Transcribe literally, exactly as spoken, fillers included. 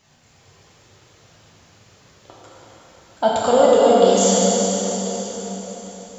открой два гис